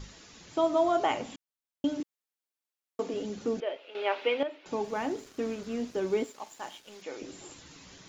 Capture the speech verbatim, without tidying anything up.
So lower back strain will be included in their fitness programs to reduce the risk of such injuries.